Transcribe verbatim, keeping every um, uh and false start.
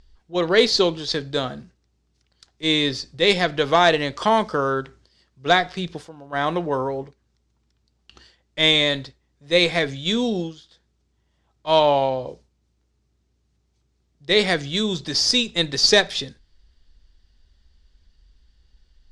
what race soldiers have done is they have divided and conquered black people from around the world, and they have used uh they have used deceit and deception